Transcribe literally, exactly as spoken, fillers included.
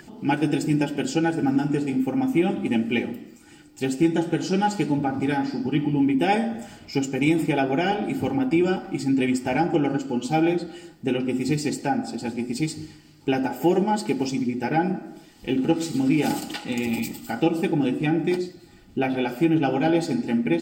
Más de trescientas personas demandantes de información y de empleo. trescientas personas que compartirán su currículum vitae, su experiencia laboral y formativa y se entrevistarán con los responsables de los dieciséis stands, esas dieciséis plataformas que posibilitarán el próximo día eh, catorce, como decía antes, las relaciones laborales entre empresas